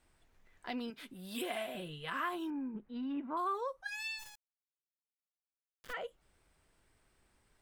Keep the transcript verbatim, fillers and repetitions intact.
I mean, yay, I'm evil. Hi.